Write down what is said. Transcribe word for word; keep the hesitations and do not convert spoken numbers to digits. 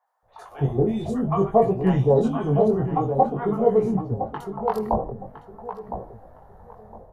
These Republican gains are most Republicans never do.